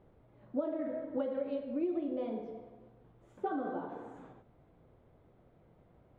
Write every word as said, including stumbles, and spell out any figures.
wondered whether it really meant some of us.